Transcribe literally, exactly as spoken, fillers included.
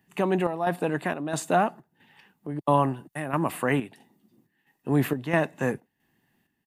come into our life that are kind of messed up, we're going, man, I'm afraid. And we forget that